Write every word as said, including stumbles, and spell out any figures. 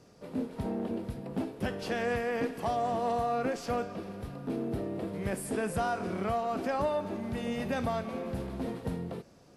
تکه پاره شد مثل ذرات امید من،